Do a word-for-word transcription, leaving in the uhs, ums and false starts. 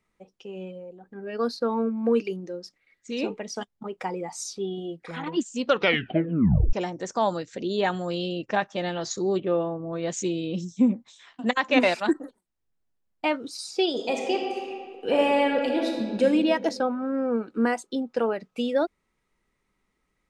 Es que los noruegos son muy lindos, son ¿Sí? personas muy cálidas, sí, Ay, claro. sí, porque que la gente es como muy fría, muy cada quien en lo suyo, muy así. Nada que ver, ¿no? Eh, sí, es que eh, ellos, yo diría que son más introvertidos